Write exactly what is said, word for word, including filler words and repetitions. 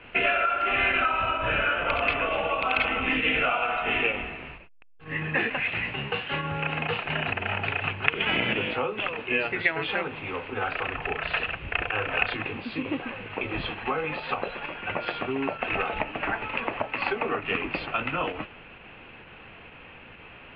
The speciality of the Icelandic horse, and as you can see, it is very soft and smooth to ride. Similar gaits are known